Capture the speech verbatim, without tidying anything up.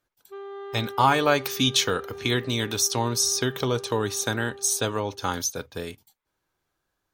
An eye-like feature appeared near the storm's circulatory center several times that day.